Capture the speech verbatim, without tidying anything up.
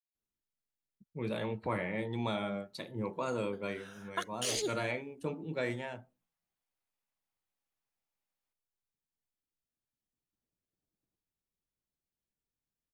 Ôi dạ em khỏe nhưng mà chạy nhiều quá giờ gầy người quá rồi. Đợt này anh trông cũng gầy nha.